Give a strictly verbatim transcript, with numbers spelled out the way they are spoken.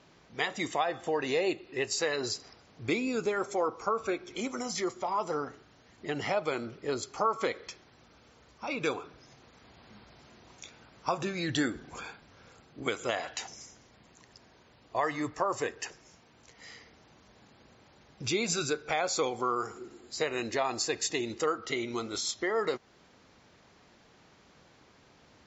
Matthew five forty-eight, it says, "Be you therefore perfect, even as your Father in heaven is perfect." How you doing? How do you do with that? Are you perfect? Jesus at Passover said in John sixteen thirteen, when the Spirit of